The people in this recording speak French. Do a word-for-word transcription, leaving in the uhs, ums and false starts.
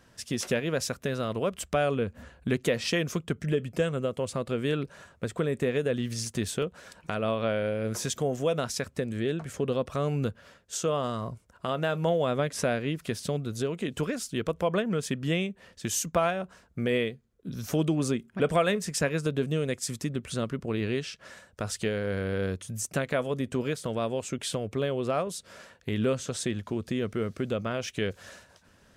Ce qui, ce qui arrive à certains endroits, puis tu perds le, le cachet une fois que tu n'as plus d'habitants dans ton centre-ville. Ben, c'est quoi l'intérêt d'aller visiter ça? Alors, euh, c'est ce qu'on voit dans certaines villes, puis il faudra prendre ça en, en amont avant que ça arrive, question de dire, OK, touristes, il n'y a pas de problème, là, c'est bien, c'est super, mais il faut doser. Ouais. Le problème, c'est que ça risque de devenir une activité de plus en plus pour les riches parce que euh, tu te dis, tant qu'à avoir des touristes, on va avoir ceux qui sont pleins aux as. Et là, ça, c'est le côté un peu, un peu dommage que